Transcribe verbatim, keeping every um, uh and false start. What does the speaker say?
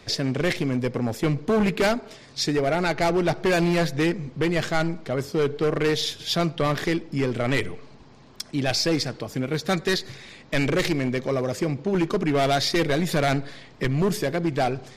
En régimen de promoción pública se llevarán a cabo en las pedanías de Beniaján, Cabezo de Torres, Santo Ángel y El Ranero. Y las seis actuaciones restantes, en régimen de colaboración público-privada, se realizarán en Murcia capital